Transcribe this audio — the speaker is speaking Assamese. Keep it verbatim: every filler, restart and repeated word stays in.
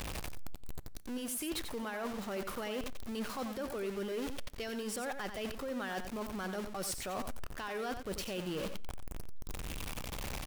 নিশীথ কুমাৰক ভয় খুৱাই নিঃশব্দ কৰিবলৈ তেওঁ নিজৰ আটাইতকৈ মাৰাত্মক মানৱ অস্ত্ৰ কাৰুৱাক পঠিয়াই দিয়ে।